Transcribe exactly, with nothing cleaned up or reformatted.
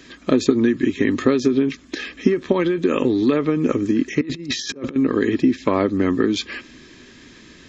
uh, suddenly became president, he appointed eleven of the eighty-seven or eighty-five members